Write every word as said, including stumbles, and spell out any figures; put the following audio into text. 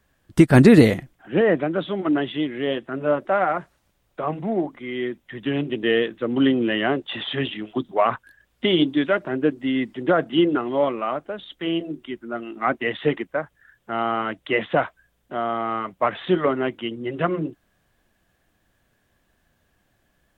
Ti kanjire. Re danda suma nashi re danda ta gambu ki tujuren de zambuling layan chisui mutwa. Ti indu ta danda di dunda di nanglo la ta Spain ki dang a dese kita ah gesa ah Barcelona ki nindam